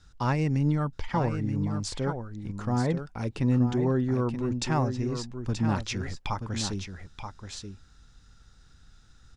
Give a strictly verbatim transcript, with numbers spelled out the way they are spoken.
I am in your power, you monster, he cried. I can endure your brutalities, but not your hypocrisy.